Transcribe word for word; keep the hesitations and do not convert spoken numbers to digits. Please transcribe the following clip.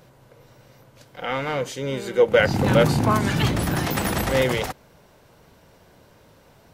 I don't know. She needs to go back to lessons. Maybe.